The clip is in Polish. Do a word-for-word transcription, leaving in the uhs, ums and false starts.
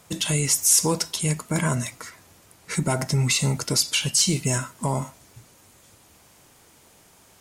Słodycza jest słodki jak baranek, chyba gdy mu się kto sprzeciwia, o!